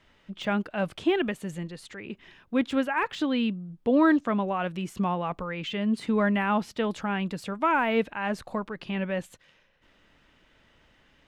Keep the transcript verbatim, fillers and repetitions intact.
chunk of cannabis's industry, which was actually born from a lot of these small operations who are now still trying to survive as corporate cannabis